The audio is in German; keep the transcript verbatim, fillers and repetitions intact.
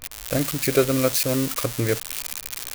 Dank Computersimulationen konnten wir